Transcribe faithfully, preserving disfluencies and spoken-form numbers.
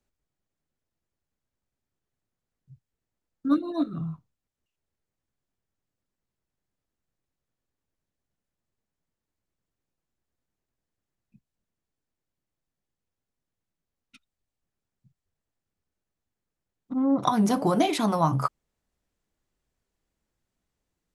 哦，嗯，哦，你在国内上的网课。